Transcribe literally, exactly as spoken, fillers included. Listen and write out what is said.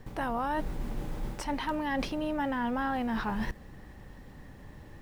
แต่ว่าฉันทำงานที่นี่มานานมากเลยนะคะ